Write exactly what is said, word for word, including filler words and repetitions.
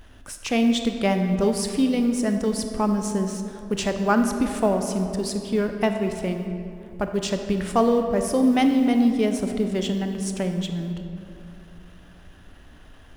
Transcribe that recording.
exchanged again those feelings and those promises which had once before seemed to secure everything, but which had been followed by so many, many years of division and estrangement.